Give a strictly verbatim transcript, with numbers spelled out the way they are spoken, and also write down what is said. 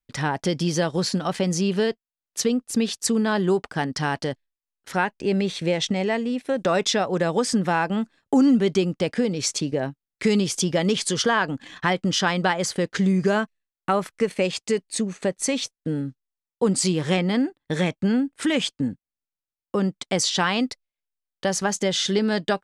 Resultate dieser Russenoffensive zwingt's mich zu ner Lobkantate. Fragt ihr mich, wer schneller liefe, Deutscher oder Russenwagen? Unbedingt der Königstiger. Königstiger nicht zu schlagen, halten scheinbar es für klüger, auf Gefechte zu verzichten. Und sie rennen, retten, flüchten. Und es scheint, dass was der schlimme Doktor